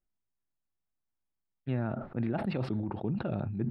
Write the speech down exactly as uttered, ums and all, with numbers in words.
Ja, und die lassen dich auch so gut runter mit